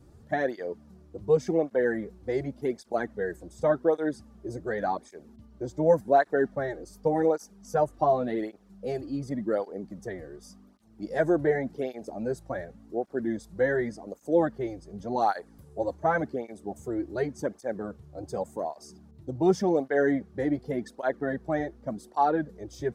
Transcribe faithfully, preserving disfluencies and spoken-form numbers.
patio, the Bushel and Berry Baby Cakes Blackberry from Stark Brothers is a great option. This dwarf blackberry plant is thornless, self-pollinating, and easy to grow in containers. The ever-bearing canes on this plant will produce berries on the floricanes in July, while the primocanes will fruit late September until frost. The Bushel and Berry Baby Cakes Blackberry plant comes potted and shipped